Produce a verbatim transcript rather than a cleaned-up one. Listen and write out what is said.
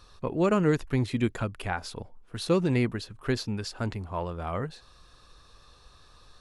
But what on earth brings you to Cub Castle? For so the neighbors have christened this hunting hall of ours.